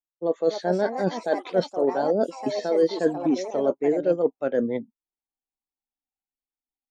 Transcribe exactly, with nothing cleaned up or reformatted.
La façana ha estat restaurada i s'ha deixat vista la pedra del parament.